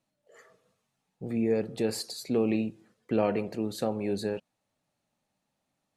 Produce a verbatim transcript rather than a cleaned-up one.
We're just slowly plodding through some user